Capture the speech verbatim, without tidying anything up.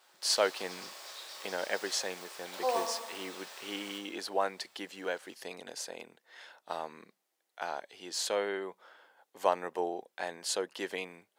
soak in, you know, every scene with him, because oh. he would he is one to give you everything in a scene. Um, uh, he is so vulnerable and so giving